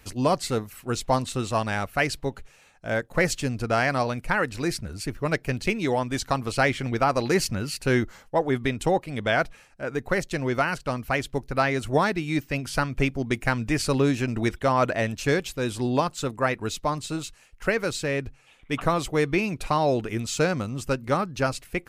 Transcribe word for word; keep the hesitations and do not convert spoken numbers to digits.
There's lots of responses on our Facebook uh, question today, and I'll encourage listeners, if you want to continue on this conversation with other listeners to what we've been talking about, uh, the question we've asked on Facebook today is, why do you think some people become disillusioned with God and church? There's lots of great responses. Trevor said, because we're being told in sermons that God just fixes